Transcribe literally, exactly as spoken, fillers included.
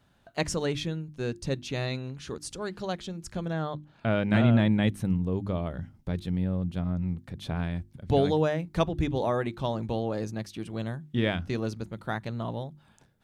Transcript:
Exhalation, the Ted Chiang short story collection that's coming out. Uh, ninety-nine uh, Nights in Logar by Jamil John Kachai. Bolaway. A like couple people already calling Bolaway as next year's winner. Yeah. The Elizabeth McCracken novel.